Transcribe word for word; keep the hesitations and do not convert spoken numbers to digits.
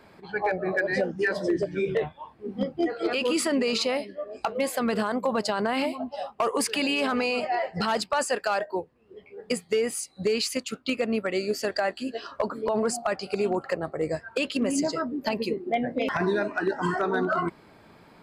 इसमें कैंपेन कर रहे हैं, क्या संदेश? एक ही संदेश है, अपने संविधान को बचाना है और उसके लिए हमें भाजपा सरकार को इस देश देश से छुट्टी करनी पड़ेगी उस सरकार की और कांग्रेस पार्टी के लिए वोट करना पड़ेगा। एक ही मैसेज है। Thank you.